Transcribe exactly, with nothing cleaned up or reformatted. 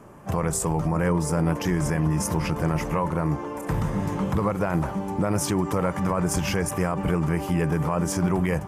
Toresovog Moreuza, na čijoj zemlji slušate naš program. Dobar dan, danas je utorak, dvadeset šesti april dve hiljade dvadeset druge.